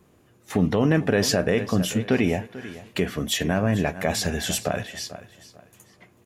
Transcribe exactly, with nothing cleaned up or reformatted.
Fundó una empresa de consultoría que funcionaba en la casa de sus padres.